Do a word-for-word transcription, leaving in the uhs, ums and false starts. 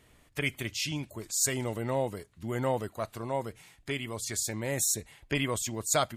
tre tre cinque sei nove nove due nove quattro nove per i vostri sms, per i vostri WhatsApp.